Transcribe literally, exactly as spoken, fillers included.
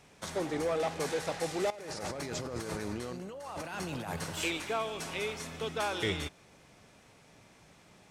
Continúan las protestas populares. Tras varias horas de reunión. No habrá milagros. El caos es total. ¿Qué?